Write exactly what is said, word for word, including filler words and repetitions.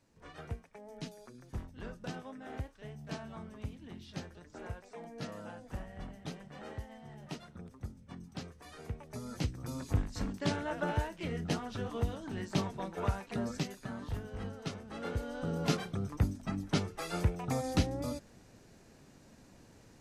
Le baromètre est à l'ennui, les châteaux de salle sont terre à terre. Soudain la vague est dangereuse, les enfants croient que c'est un jeu.